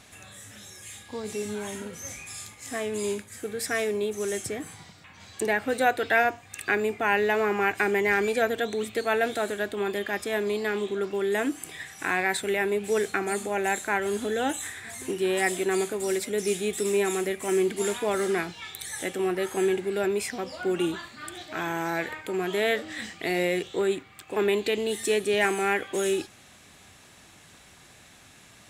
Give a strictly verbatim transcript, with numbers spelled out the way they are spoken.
কদিনই আগে সায়নী, শুধু সায়নী বলেছে। দেখো যতটা আমি পারলাম, আমার মানে আমি যতটা বুঝতে পারলাম ততটা তোমাদের কাছে আমি নামগুলো বললাম। আর আসলে আমি বল আমার বলার কারণ হলো যে একজন আমাকে বলেছিল, দিদি তুমি আমাদের কমেন্টগুলো পড়ো না, তাই তোমাদের কমেন্টগুলো আমি সব পড়ি। আর তোমাদের ওই কমেন্টের নিচে যে আমার ওই